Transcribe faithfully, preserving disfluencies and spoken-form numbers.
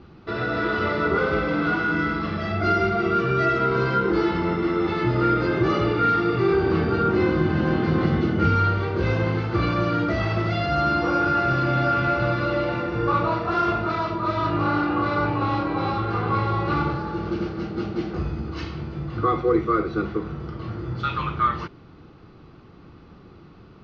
Car forty-five to Central. Central to car forty-five.